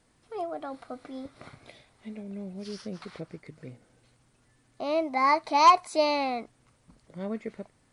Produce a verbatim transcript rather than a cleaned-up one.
My little puppy. I don't know. What do you think your puppy could be? In the kitchen. How would your puppy...